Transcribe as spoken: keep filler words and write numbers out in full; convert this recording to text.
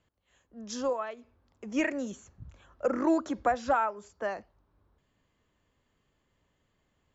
джой вернись руки пожалуйста